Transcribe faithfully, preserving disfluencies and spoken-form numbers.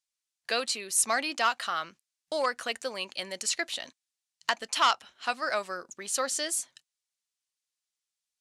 Go to smarty dot com or click the link in the description. At the top, hover over Resources,